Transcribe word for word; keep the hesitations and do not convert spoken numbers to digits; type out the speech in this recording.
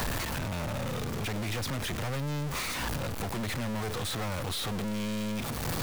Řekl bych, že jsme připraveni. Pokud bych měl mluvit o své osobní